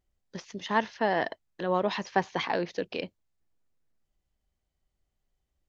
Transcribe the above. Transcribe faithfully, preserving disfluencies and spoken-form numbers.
بس مش عارفة لو اروح اتفسح قوي في تركيا.